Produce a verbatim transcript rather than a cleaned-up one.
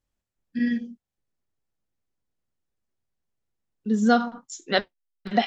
امم بالظبط.